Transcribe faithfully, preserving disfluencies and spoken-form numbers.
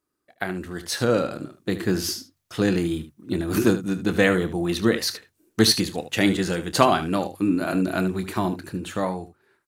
and return, because clearly, you know, the, the, the variable is risk. Risk is what changes over time, not and, and, and we can't control